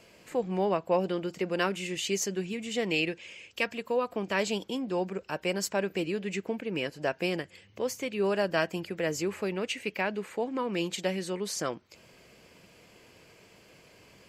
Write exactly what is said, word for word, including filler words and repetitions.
informou o acórdão do Tribunal de Justiça do Rio de Janeiro, que aplicou a contagem em dobro apenas para o período de cumprimento da pena posterior à data em que o Brasil foi notificado formalmente da resolução.